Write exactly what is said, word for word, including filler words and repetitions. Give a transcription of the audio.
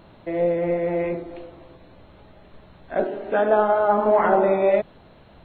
السلام عليكم.